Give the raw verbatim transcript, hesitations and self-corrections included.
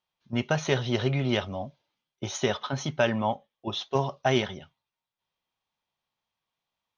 N'est pas servi régulièrement et sert principalement au sport aérien.